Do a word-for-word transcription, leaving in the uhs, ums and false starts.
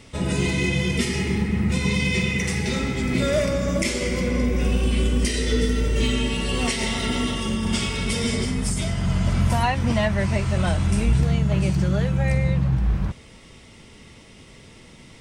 I've never picked them up. Usually they get delivered.